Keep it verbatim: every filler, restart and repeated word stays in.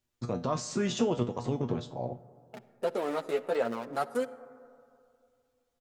ですか、脱水症状とかそういうことですか？だと思います。やっぱりあの夏